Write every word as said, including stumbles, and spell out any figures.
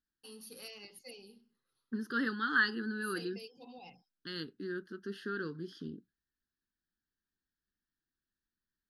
Gente, é, sei. Não escorreu uma lágrima no meu Sei olho. bem como é. É, e o Tutu chorou, bichinho.